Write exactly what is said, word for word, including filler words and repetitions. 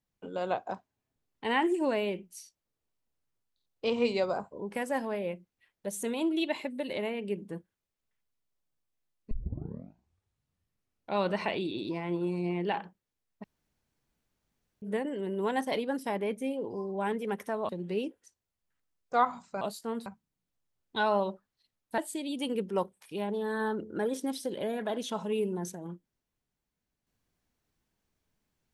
لا لا. انا عندي هوايات ايه هي بقى؟ وكذا هواية، بس mainly بحب القراية جدا. اه ده حقيقي يعني. لا، جدا من وانا تقريبا في اعدادي وعندي مكتبة في البيت تحفة. اصلا. اه، فاتسي ريدنج بلوك يعني. ماليش نفس القراية بقالي شهرين مثلا.